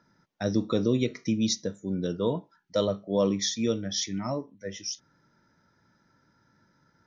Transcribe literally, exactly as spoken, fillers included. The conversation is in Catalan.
Educador i activista fundador de la Coalició Nacional de Justícia.